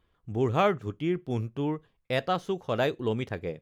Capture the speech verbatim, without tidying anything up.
বুঢ়াৰ ধুতিৰ পোন্ধটোৰ এটা চুক সদায় ওলমি থাকে